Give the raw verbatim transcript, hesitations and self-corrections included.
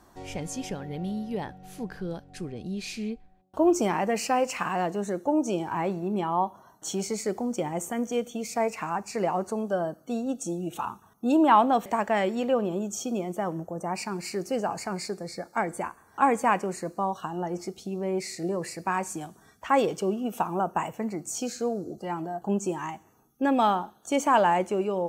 陕西省人民医院妇科主任医师。宫颈癌的筛查呀，就是宫颈癌疫苗其实是宫颈癌三阶梯筛查治疗中的第一级预防。疫苗呢，大概一六年、一七年在我们国家上市，最早上市的是二价，二价就是包含了 H P V 十六、十八型，它也就预防了百分之七十五这样的宫颈癌。那么接下来就又